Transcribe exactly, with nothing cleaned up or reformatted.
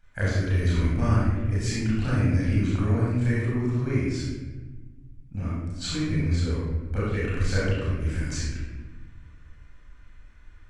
As the days went by, it seemed plain that he was growing in favor with Louise. Not sweepingly so, but yet perceptibly, he fancied.